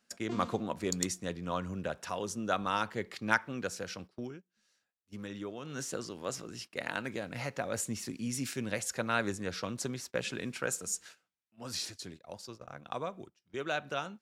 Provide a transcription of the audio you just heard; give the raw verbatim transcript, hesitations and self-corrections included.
geben. Mal gucken, ob wir im nächsten Jahr die neunhunderttausender-Marke knacken. Das wäre schon cool. Die Millionen ist ja sowas, was ich gerne, gerne hätte, aber es ist nicht so easy für einen Rechtskanal. Wir sind ja schon ziemlich Special Interest. Das muss ich natürlich auch so sagen. Aber gut, wir bleiben dran.